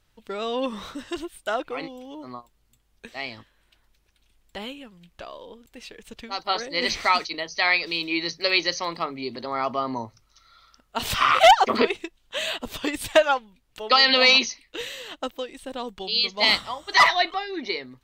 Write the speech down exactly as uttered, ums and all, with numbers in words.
Bro, that's not cool. Damn. Damn, dog. This shirt's a two. That person, they're just crouching, they're staring at me and you. Just, Louise, there's someone coming for you, but don't worry, I'll burn them off. I thought, I, thought you, I thought you said I'll bum Got him, Louise! I thought you said I'll bum He's them dead. Off. Oh, what the hell? I boned him!